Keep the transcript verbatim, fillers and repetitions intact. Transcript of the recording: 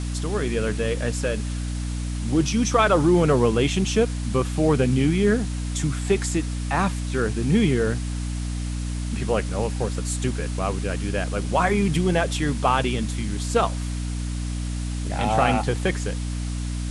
story the other day. I said, would you try to ruin a relationship before the new year to fix it after the new year? And people are like, no, of course, that's stupid. Why would I do that? Like, why are you doing that to your body and to yourself? Yeah. And trying to fix it?